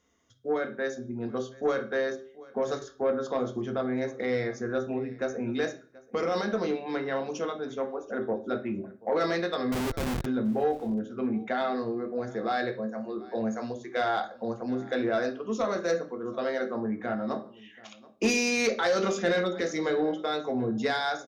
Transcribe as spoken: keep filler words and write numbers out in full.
fuertes, sentimientos fuertes, cosas fuertes cuando escucho también eh, ciertas músicas en inglés, pero realmente me, me llama mucho la atención pues el pop latino. Obviamente también me gusta mucho el dembow, como yo soy dominicano, vivo con ese baile, con esa, con esa música, con esa musicalidad dentro. Tú sabes de eso porque tú también eres dominicana, ¿no? Y hay otros géneros que sí me gustan, como jazz,